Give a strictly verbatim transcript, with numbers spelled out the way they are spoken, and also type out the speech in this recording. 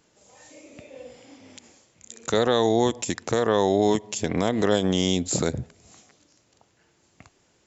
караоке караоке на границе